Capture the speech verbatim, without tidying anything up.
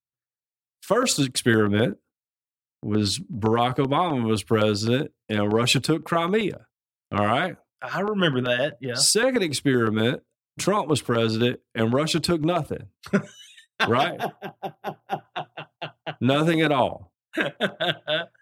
First experiment was Barack Obama was president and Russia took Crimea. All right. I remember that. Yeah. Second experiment, Trump was president and Russia took nothing. Right? Nothing at all.